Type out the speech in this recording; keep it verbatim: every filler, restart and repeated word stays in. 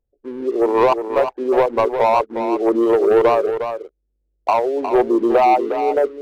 الرحمة ومصابيح الغرر. أعوذ بالله من